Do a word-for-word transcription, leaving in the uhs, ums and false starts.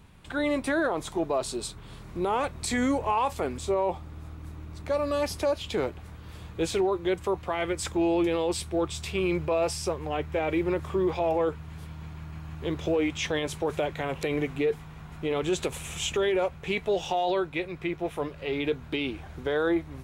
green interior on school buses. Not too often, so it's got a nice touch to it. This would work good for a private school, you know, a sports team bus, something like that, even a crew hauler, employee transport, that kind of thing, to get, you know, just a straight up people hauler getting people from A to B. Very,